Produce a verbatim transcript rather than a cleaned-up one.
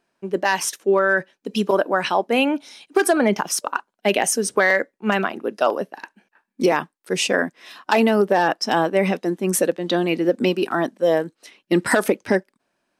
the best for the people that we're helping, it puts them in a tough spot, I guess, is where my mind would go with that. Yeah, for sure. I know that uh, there have been things that have been donated that maybe aren't the in perfect per-